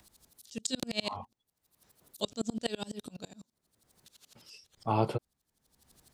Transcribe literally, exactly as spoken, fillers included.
둘 중에 아. 어떤 선택을 하실 건가요? 아, 저